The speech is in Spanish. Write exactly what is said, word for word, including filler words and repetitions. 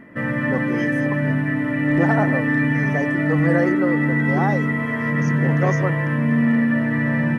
lo que surge. Claro, hay que comer ahí lo, lo que hay. Es un poco